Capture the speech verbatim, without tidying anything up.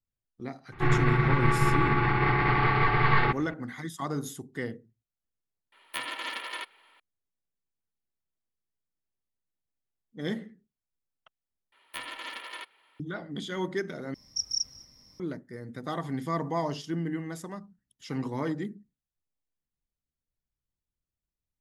لا اكيد شنغهاي الصين. انا بقول لك من حيث عدد السكان. ايه؟ لا مش قوي كده. انا بقول لك انت تعرف ان فيها اربعة وعشرين مليون نسمة شنغهاي دي.